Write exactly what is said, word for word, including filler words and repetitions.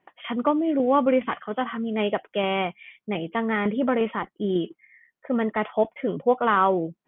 ฉันก็ไม่รู้ว่าบริษัทเขาจะทำยังไงกับแกไหนจะงานที่บริษัทอีกคือมันกระทบถึงพวกเรา